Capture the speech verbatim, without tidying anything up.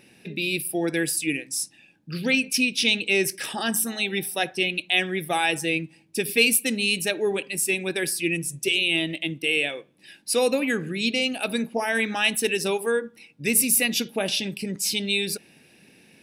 be for their students. Great teaching is constantly reflecting and revising to face the needs that we're witnessing with our students day in and day out. So although your reading of Inquiry Mindset is over, this essential question continues.